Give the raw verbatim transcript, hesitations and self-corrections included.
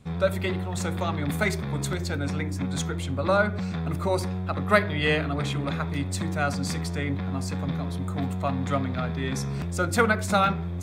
Don't forget you can also find me on Facebook or Twitter, and there's links in the description below. And of course, have a great new year, and I wish you all a happy two thousand sixteen, and I'll see if I can come up with some cool, fun drumming ideas. So until next time,